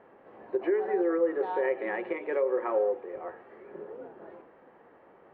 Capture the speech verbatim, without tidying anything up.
The jerseys are really distracting. I can't get over how old they are.